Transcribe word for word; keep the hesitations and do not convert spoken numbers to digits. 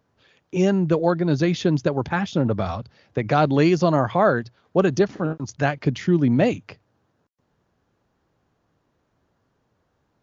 in the organizations that we're passionate about, that God lays on our heart, what a difference that could truly make.